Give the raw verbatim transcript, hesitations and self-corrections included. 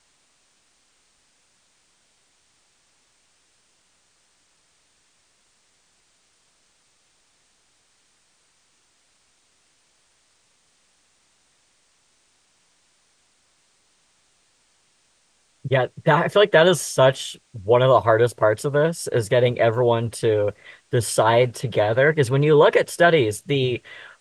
Yeah, that I feel like that is such one of the hardest parts of this is getting everyone to decide together. Because when you look at studies, the